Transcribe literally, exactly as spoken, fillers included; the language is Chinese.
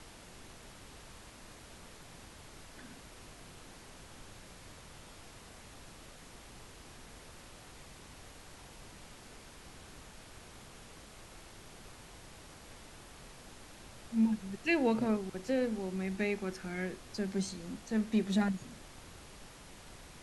嗯，这我可我这我没背过词儿，这不行，这比不上你。